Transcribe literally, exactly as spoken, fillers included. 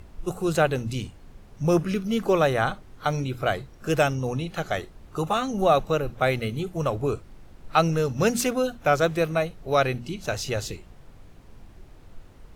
दुखु जादों दि मोब्लिबनि गलाया आंनिफ्राय गोदान न'नि थाखाय गोबां मुवाफोर बायनायनि उनावबो आंनो मोनसेबो दाजाबदेरनाय वारेन्टी जासियासै।